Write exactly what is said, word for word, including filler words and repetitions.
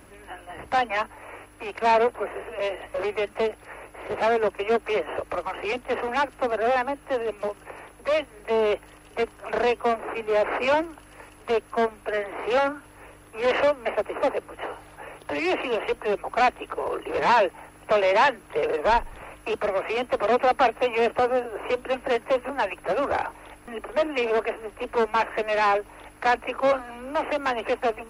en España, y claro, pues es, es evidente, se sabe lo que yo pienso. Por consiguiente, es un acto verdaderamente de, de, de, de reconciliación, de comprensión, y eso me satisface mucho. Pero yo he sido siempre democrático, liberal, tolerante, ¿verdad? Y por consiguiente, por otra parte, yo he estado siempre enfrente de una dictadura. En el primer libro, que es de tipo más general, Cántico, no se manifiesta de un